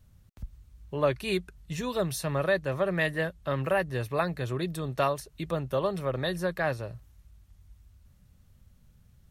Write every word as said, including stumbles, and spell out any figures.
L'equip juga amb samarreta vermella amb ratlles blanques horitzontals i pantalons vermells a casa.